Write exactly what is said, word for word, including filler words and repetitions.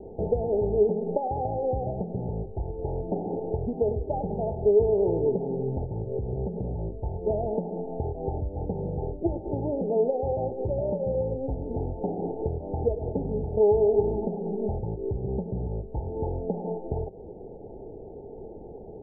burning fire. You can stop my soul. Yeah. Whispering a love story. Just to be told.